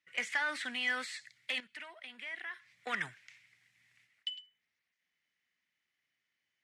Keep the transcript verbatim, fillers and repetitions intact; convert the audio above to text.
¿Estados Unidos entró en guerra o no?